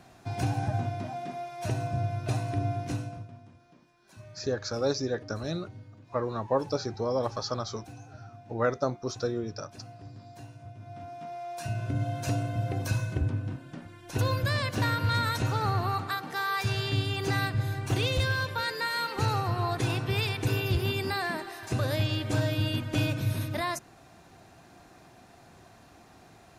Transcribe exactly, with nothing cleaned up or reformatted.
S'hi accedeix directament per una porta situada a la façana sud, oberta amb posterioritat.